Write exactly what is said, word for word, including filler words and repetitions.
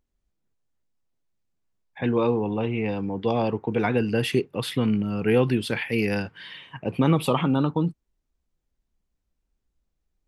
حلو قوي والله. موضوع ركوب العجل ده شيء اصلا رياضي وصحي. اتمنى بصراحة ان انا كنت